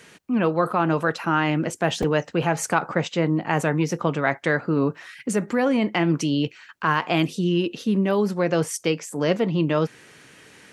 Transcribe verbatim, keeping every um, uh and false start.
you know, work on over time, especially with, we have Scott Christian as our musical director, who is a brilliant M D, uh, and he he knows where those stakes live, and he knows